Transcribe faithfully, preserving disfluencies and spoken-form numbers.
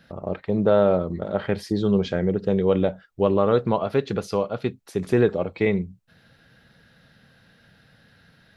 اركين ده اخر سيزون ومش هيعملوا تاني، ولا ولا رايت ما وقفتش بس وقفت سلسله اركين.